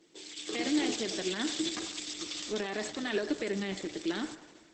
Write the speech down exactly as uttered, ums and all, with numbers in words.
பெருங்காயம் சேர்த்துடலாம். ஒரு அரை ஸ்பூன் அளவுக்கு பெருங்காயம் சேர்த்துக்கலாம்.